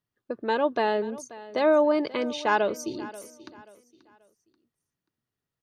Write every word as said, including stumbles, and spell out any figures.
With metal bends, Therowen and Shadow Seeds.